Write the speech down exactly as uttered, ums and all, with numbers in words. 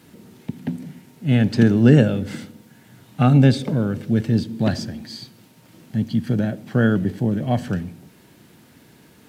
and to live on this earth with his blessings. Thank you for that prayer before the offering.